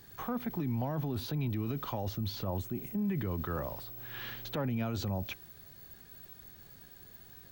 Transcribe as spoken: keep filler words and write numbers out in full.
perfectly marvelous singing duo that calls themselves the Indigo Girls. Starting out as an alternative